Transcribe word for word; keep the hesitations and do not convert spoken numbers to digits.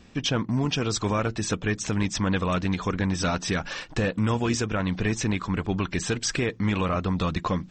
će Munča razgovarati sa predstavnicima nevladinih organizacija te novo izabranim predsjednikom Republike Srpske Miloradom Dodikom.